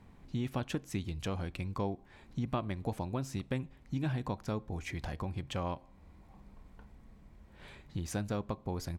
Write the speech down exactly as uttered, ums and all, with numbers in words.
已發出自然災害警告，二百名國防軍士兵已經喺各州部署提供協助。而新州北部城